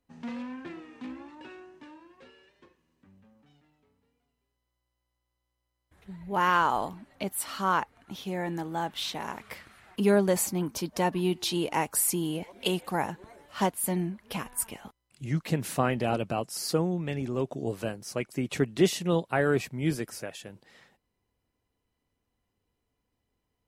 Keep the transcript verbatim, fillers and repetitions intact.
Wow, it's hot here in the Love Shack. You're listening to W G X C, Acra, Hudson, Catskill. You can find out about so many local events, like the traditional Irish music session,